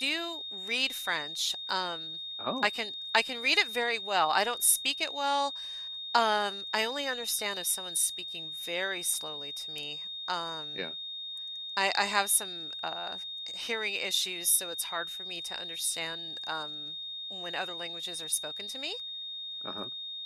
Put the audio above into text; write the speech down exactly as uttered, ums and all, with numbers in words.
do read French. Um, I Oh, can I can read it very well. I don't speak it well. Um, I only understand if someone's speaking very slowly to me. Um, yeah. I, I have some uh, hearing issues, so it's hard for me to understand um, when other languages are spoken to me. Uh-huh.